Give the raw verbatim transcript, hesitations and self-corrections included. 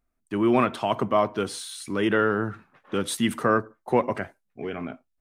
Do we want to talk about the Slater, the Steve Kerr quote? Okay, we'll wait on that.